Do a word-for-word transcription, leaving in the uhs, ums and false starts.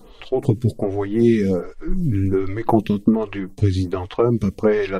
entre autres pour convoyer euh, le mécontentement du président Trump après la